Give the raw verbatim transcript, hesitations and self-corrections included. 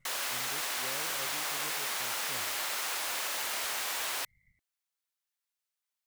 In this way, Eddie delivered some sins.